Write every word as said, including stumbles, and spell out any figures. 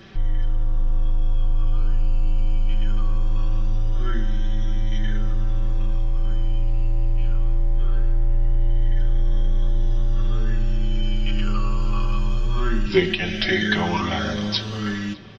They can take our land.